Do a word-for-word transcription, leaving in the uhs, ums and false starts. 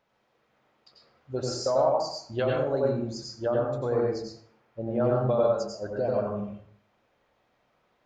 The stalks, young leaves, young twigs, and young buds are downy.